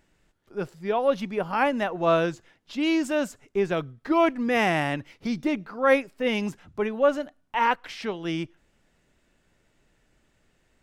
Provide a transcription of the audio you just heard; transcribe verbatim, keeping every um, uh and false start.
The theology behind that was Jesus is a good man. He did great things, but he wasn't actually